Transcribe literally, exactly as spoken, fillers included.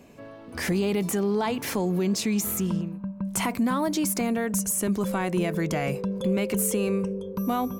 Create a delightful wintry scene. Technology standards simplify the everyday and make it seem, well,